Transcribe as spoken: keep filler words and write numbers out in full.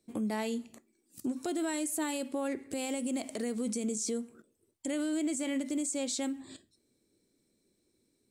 ഉണ്ടായി. മുപ്പത് വയസ്സായപ്പോൾ പേലഗിന് റവു ജനിച്ചു. റവുവിൻ്റെ ജനനത്തിന് ശേഷം